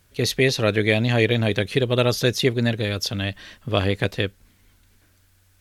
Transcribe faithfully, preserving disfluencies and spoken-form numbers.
Այսպես ռադիոգյանի հայրեն հայտակիրը պատրաստեց եւ կներկայացնե Վահե Քաթեփ։